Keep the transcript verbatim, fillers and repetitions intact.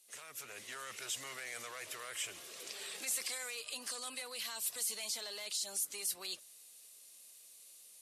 Confident Europe is moving in the right direction. Mister Kerry, in Colombia we have presidential elections this week.